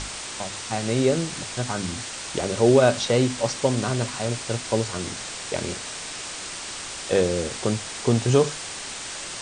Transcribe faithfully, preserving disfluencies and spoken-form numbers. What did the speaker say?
حاليا مختلف عن دي. يعني هو شايف اصلا معنى الحياه مختلف خالص عن دي. يعني آه كنت كنت شفت